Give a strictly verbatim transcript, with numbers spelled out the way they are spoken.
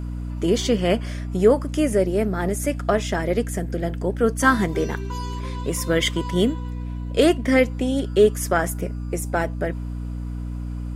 उद्देश्य है योग के जरिए मानसिक और शारीरिक संतुलन को प्रोत्साहन देना। इस वर्ष की थीम एक धरती एक स्वास्थ्य इस बात पर